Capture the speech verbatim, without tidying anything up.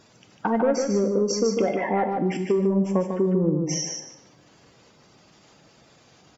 Others will also get help with payment for premiums.